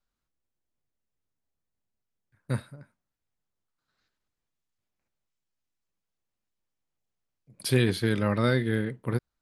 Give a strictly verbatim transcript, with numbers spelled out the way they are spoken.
Sí, sí, la verdad es que por